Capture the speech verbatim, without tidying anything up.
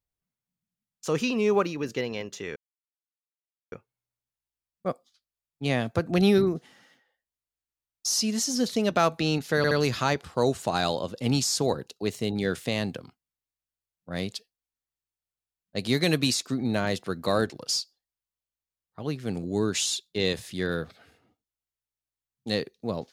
So he knew what he was getting into. Well, yeah, but when you see, this is the thing about being fairly high profile of any sort within your fandom, right? Like, you're going to be scrutinized regardless. Probably even worse if you're, well,